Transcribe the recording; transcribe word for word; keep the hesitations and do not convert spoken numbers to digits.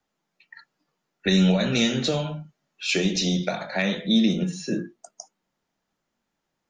领完年终，随即打开一零四